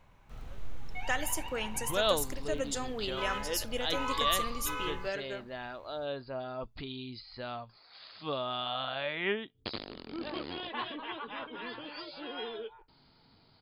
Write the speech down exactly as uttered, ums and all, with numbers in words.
Tale sequenza è stata well, scritta da John Williams su diretta indicazione di Spielberg. That was a piece of fun.